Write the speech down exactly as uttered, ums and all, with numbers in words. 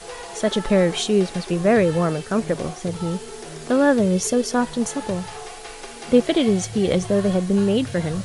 Such a pair of shoes must be very warm and comfortable, said he. The leather is so soft and supple. They fitted his feet as though they had been made for him.